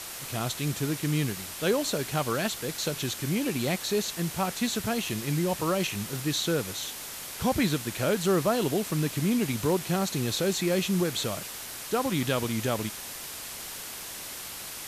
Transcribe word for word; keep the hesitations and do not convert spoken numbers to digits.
Casting to the community. They also cover aspects such as community access and participation in the operation of this service. Copies of the codes are available from the Community Broadcasting Association website, w w w